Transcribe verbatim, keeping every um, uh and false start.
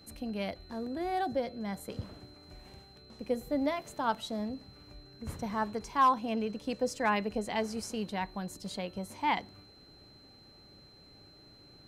This can get a little bit messy because the next option is to have the towel handy to keep us dry, because as you see, Jack wants to shake his head.